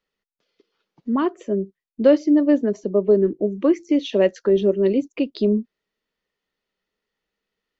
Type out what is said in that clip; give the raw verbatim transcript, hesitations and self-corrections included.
Мадсен досі не визнав себе винним у вбивстві шведської журналістки Кім.